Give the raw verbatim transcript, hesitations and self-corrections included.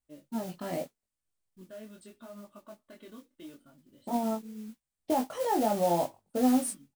はいはい。だいぶ時間もかかったけどっていう感じでした。あーじゃあカナダもフランス